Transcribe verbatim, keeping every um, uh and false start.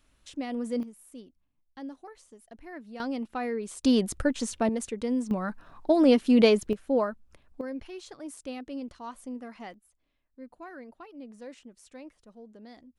man was in his seat, and the horses, a pair of young and fiery steeds purchased by Mister Dinsmore only a few days before, were impatiently stamping and tossing their heads, requiring quite an exertion of strength to hold them in.